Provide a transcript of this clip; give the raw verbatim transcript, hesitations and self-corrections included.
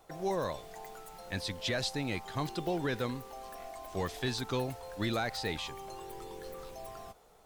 world and suggesting a comfortable rhythm for physical relaxation.